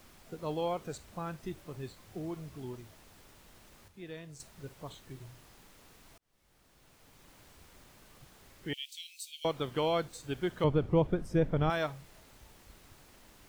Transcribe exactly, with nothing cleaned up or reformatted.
that the Lord has planted for his own glory. Here ends the first reading. We return to the Word of God, the book of the prophet Zephaniah.